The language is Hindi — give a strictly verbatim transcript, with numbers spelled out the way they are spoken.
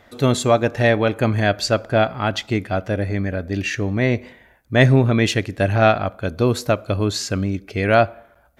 दोस्तों स्वागत है, वेलकम है आप सबका आज के गाता रहे मेरा दिल शो में। मैं हूं हमेशा की तरह आपका दोस्त, आपका होस्ट समीर खेरा।